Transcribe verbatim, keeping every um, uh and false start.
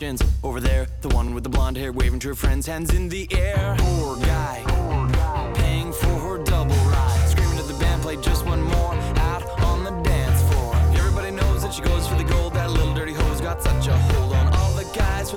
Over there, the one with the blonde hair waving to her friends, hands in the air. Poor guy, paying for her double ride, screaming at the band, play just one more out on the dance floor. Everybody knows that she goes for the gold. That little dirty hoe's got such a hold on all the guys.